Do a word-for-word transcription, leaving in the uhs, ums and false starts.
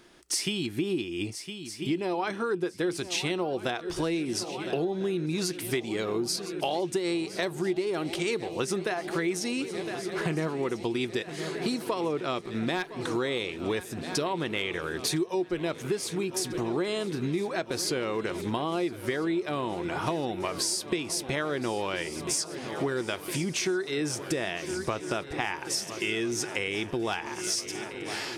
T V? T V? You know, I heard that there's a channel that plays only music videos all day, every day on cable. Isn't that crazy? I never would have believed it. He followed up Matt Gray with Dominator to open up this week's brand new episode of my very own home of space paranoids, where the future is dead, but the past is a blast.